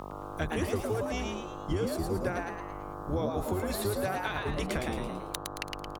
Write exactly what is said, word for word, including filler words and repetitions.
Akristofoɔ di Yesu da wo ofori so da a edi kan